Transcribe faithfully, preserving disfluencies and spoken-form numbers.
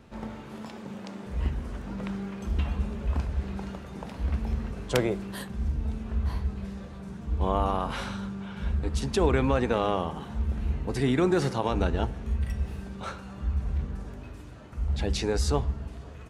저기. 와, 진짜 오랜만이다. 어떻게 이런 데서 다 만나냐? 잘 지냈어?